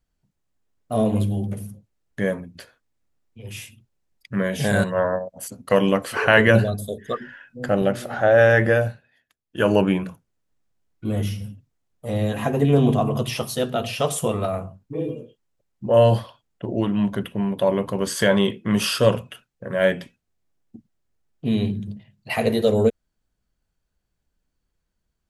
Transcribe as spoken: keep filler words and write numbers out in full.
اه مظبوط. جامد. ماشي. ماشي، آه، انا افكر لك في دورك انت بقى حاجة. تفكر. افكر لك في حاجة. يلا بينا. ماشي. آه، الحاجة دي من المتعلقات الشخصية بتاعت الشخص ولا؟ اه، تقول ممكن تكون متعلقة بس يعني مش شرط، يعني عادي. مم. الحاجة دي ضرورية؟